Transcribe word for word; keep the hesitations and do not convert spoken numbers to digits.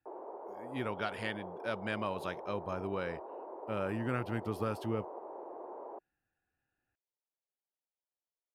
you know, got handed a memo. It was like, oh, by the way, uh, you're going to have to make those last two up.